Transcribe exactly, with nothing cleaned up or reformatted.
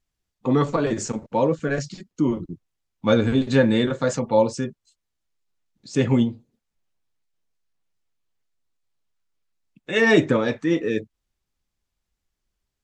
Como eu falei, São Paulo oferece de tudo, mas o Rio de Janeiro faz São Paulo ser, ser ruim. É, então, é, ter,